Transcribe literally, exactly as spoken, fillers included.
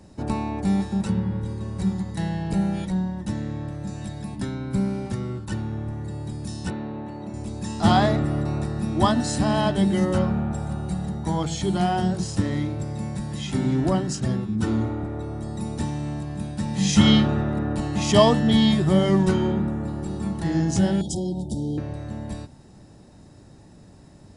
I once had a girl, or should I say, she once had me. She showed me her room, isn't it good?